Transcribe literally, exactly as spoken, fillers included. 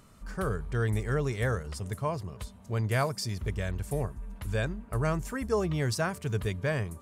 occurred during the early eras of the cosmos, when galaxies began to form. Then, around three billion years after the Big Bang,